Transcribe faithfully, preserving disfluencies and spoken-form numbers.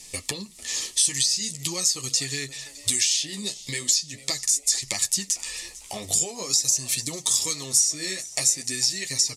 Japon. Celui-ci doit se retirer de Chine, mais aussi du pacte tripartite. En gros, ça signifie donc renoncer à ses désirs et à sa